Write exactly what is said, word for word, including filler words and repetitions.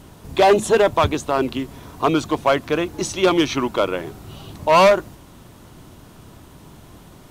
Cancer है पाकिस्तान की, हम इसको फाइट करें, इसलिए हम ये शुरू कर रहे हैं। और